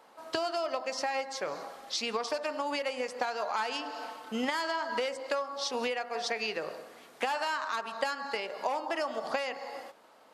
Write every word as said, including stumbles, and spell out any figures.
Todo lo que se ha hecho, si vosotros no hubierais estado ahí, nada de esto se hubiera conseguido. Cada habitante, hombre o mujer,